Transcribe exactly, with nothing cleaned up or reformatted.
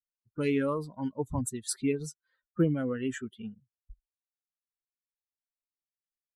players on offensive skills, primarily shooting.